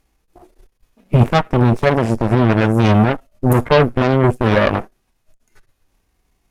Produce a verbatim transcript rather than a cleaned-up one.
Infatti nel centro cittadino dell'azienda bloccò il piano industriale.